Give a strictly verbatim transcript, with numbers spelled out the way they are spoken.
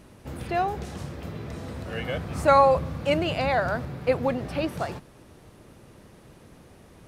still. Very good. So in the air, it wouldn't taste like